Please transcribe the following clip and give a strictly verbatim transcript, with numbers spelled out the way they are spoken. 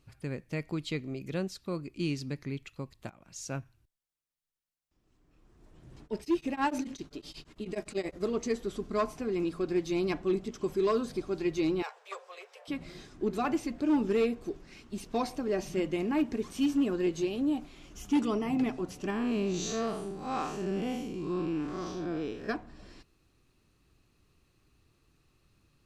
zahteve tekućeg migrantskog i izbegličkog talasa. Od svih različitih i dakle vrlo često suprotstavljenih određenja, političko-filozofskih određenja biopolitike, u dvadeset prvom veku ispostavlja se da je najpreciznije određenje stiglo naime od strane